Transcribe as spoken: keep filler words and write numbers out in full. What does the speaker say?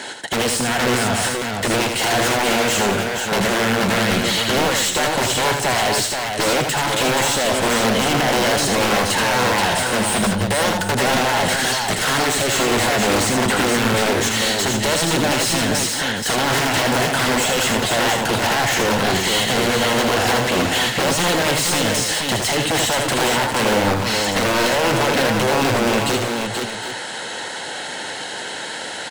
And it's not enough to be a casual user of your inner brain. You are stuck with your thoughts that you talk to yourself more than anybody else in your entire life. And for the bulk of your life, the conversation you're having is in between your ears. So doesn't it make sense to learn how to have that conversation play out compassionately and really able to help you? Doesn't it make sense to take yourself to the operating room and reload what you're doing when you get